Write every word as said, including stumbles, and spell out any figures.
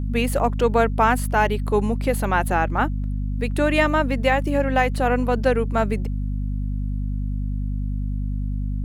बीस अक्टोबर पाँच तारिकको मुख्य समाचारमा भिक्टोरियामा विद्यार्थीहरूलाई चरणबद्ध रूपमा विद्या